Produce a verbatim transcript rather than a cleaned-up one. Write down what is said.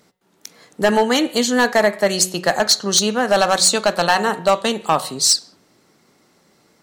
De moment és una característica exclusiva de la versió catalana d'OpenOffice.